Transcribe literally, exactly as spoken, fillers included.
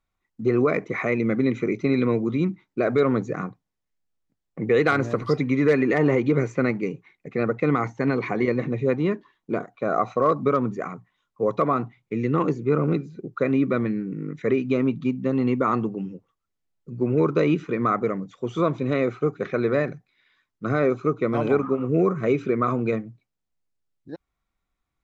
دلوقتي حالي ما بين الفرقتين اللي موجودين، لا بيراميدز اعلى، بعيد عن تمام. الصفقات الجديده اللي الاهلي هيجيبها السنه الجايه، لكن انا بتكلم على السنه الحاليه اللي احنا فيها ديت، لا كافراد بيراميدز اعلى. هو طبعا اللي ناقص بيراميدز وكان يبقى من فريق جامد جدا ان يبقى عنده جمهور. الجمهور ده يفرق مع بيراميدز خصوصا في نهائي افريقيا، خلي بالك نهائي افريقيا من غير طبعا جمهور هيفرق معاهم جامد.